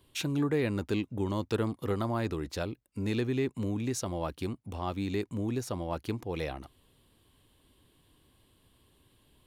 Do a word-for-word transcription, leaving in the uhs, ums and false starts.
കോശങ്ങളുടെ എണ്ണത്തിൽ ഗുണോത്തരം ഋണമായതൊഴിച്ചാൽ നിലവിലെ മൂല്യസമവാക്യം ഭാവിയിലെ മൂല്യസമവാക്യം പോലെയാണ്.